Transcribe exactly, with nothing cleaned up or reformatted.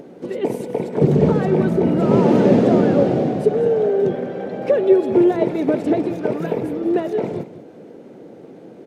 This, I was right, Doyle. Can you blame me for taking the rat medicine?